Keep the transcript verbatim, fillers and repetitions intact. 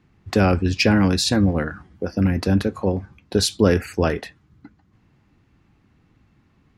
Dove is generally similar, with an identical display flight.